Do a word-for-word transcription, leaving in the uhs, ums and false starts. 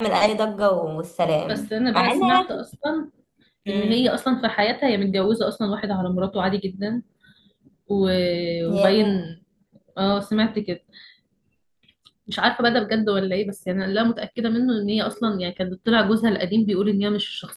من اي ضجة والسلام. بس انا بقى مع ان سمعت انا اصلا ان مم. هي اصلا في حياتها هي متجوزه اصلا واحد على مراته عادي جدا، و- يا وباين. اه سمعت كده. مش عارفه بقى ده بجد ولا ايه، بس يعني لا متاكده منه ان هي اصلا يعني كانت طلع جوزها القديم بيقول ان هي مش